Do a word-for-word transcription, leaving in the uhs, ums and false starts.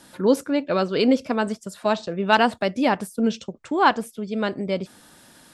losgelegt, aber so ähnlich kann man sich das vorstellen. Wie war das bei dir? Hattest du eine Struktur? Hattest du jemanden, der dich